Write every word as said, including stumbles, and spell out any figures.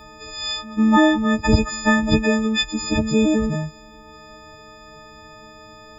Мама Александра Галушки Сергеевна.